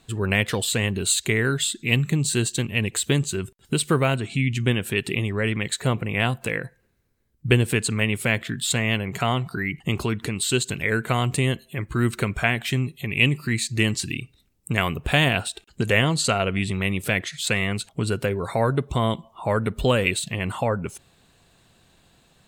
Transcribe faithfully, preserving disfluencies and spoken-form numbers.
Where natural sand is scarce, inconsistent, and expensive, this provides a huge benefit to any ready-mix company out there. Benefits of manufactured sand and concrete include consistent air content, improved compaction, and increased density. Now in the past, the downside of using manufactured sands was that they were hard to pump, hard to place, and hard to